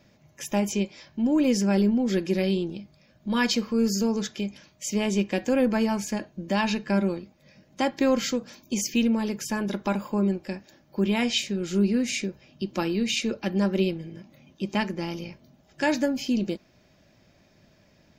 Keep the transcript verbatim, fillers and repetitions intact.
Кстати, Мулей звали мужа героини, мачеху из Золушки, связи которой боялся даже король, топершу из фильма Александра Пархоменко, курящую, жующую и поющую одновременно, и так далее. В каждом фильме